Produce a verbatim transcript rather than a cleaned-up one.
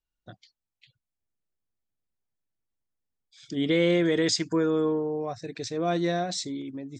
Iré, veré si puedo hacer que se vaya. Si me dice